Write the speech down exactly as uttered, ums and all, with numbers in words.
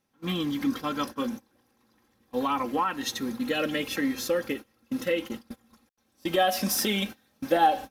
I mean, you can plug up a, a lot of wattage to it. You got to make sure your circuit can take it. So you guys can see that